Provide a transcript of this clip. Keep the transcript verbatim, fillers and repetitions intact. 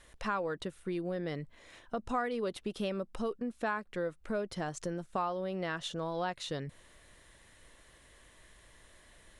power to free women, a party which became a potent factor of protest in the following national election.